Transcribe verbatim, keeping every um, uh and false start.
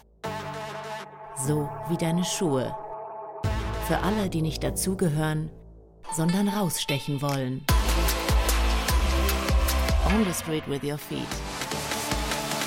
So wie deine Schuhe. Für alle, die nicht dazugehören, sondern rausstechen wollen. On the street with your feet.